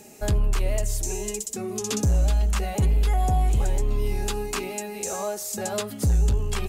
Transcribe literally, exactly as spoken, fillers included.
Gets me through the day when you give yourself to me.